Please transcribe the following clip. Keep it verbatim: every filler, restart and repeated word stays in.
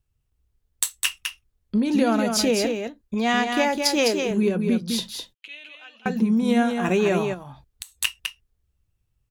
Million achiel nyaka achiel wi abich. Aldi mia ariyo.